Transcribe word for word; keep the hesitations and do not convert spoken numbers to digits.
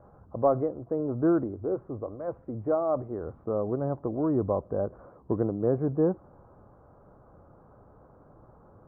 about getting things dirty. This is a messy job here, so we're going to have to worry about that. We're going to measure this.